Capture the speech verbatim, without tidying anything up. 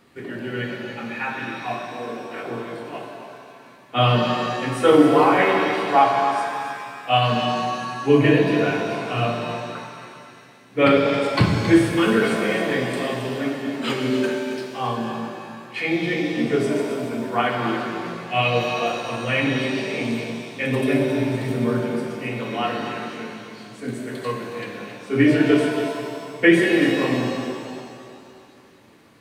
that you're doing, I'm happy to talk more about that work as well. Um, and so why rockets? Um, we'll get into that. Uh, the, this understanding of the link between um, changing ecosystems and drivers of, uh, of language change and the link between these emergence has gained a lot of attention since the COVID pandemic. So these are just basically from